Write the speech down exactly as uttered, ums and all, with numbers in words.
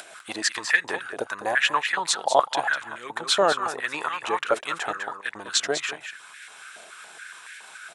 It is contended that the National Council ought to have no concern with any object of internal administration.